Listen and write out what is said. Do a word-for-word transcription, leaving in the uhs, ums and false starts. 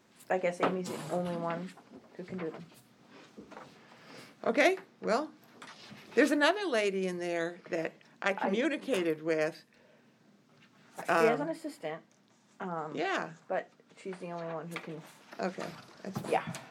I guess Amy's the only one who can do them. Okay, well, there's another lady in there that I communicated I, with. She um, has an assistant. Um, yeah. But she's the only one who can. Okay. That's yeah.